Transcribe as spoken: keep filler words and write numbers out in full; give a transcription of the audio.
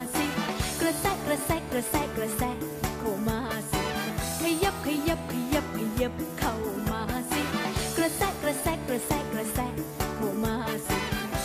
กระแซะกระแซะกระแซะกระแซะเข้ามาสิขยับขยับขยับขยับเข้ามาสิกระแซะกระแซะกระแซะกระแซะเข้ามาสิ